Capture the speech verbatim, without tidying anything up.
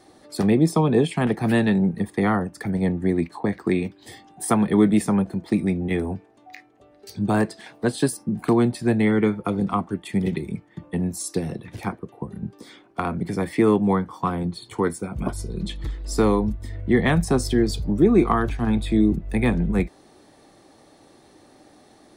So maybe someone is trying to come in, and if they are, it's coming in really quickly. Some, it would be someone completely new. But let's just go into the narrative of an opportunity instead, Capricorn, um, because I feel more inclined towards that message. So your ancestors really are trying to, again, like,